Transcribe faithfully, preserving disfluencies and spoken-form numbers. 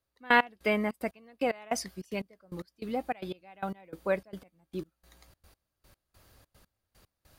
Marten hasta que no quedara suficiente combustible para llegar a un aeropuerto alternativo.